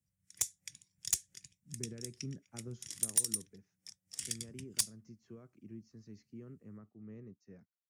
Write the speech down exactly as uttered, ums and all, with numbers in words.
Berarekin ados dago Lopez, zeinari garrantzitsuak iruditzen zaizkion emakumeen etxeak.